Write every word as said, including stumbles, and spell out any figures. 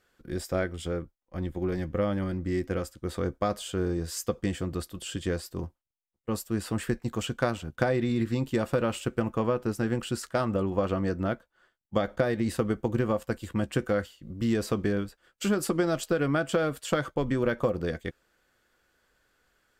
jest tak, że oni w ogóle nie bronią N B A, teraz tylko sobie patrzy, jest sto pięćdziesiąt do stu trzydziestu. Po prostu są świetni koszykarze. Kyrie Irving i afera szczepionkowa to jest największy skandal, uważam jednak, bo jak Kyrie sobie pogrywa w takich meczykach, bije sobie, przyszedł sobie na cztery mecze, w trzech pobił rekordy jakie.